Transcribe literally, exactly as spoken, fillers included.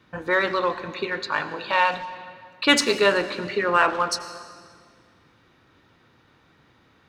and very little computer time. We had, kids could go to the computer lab once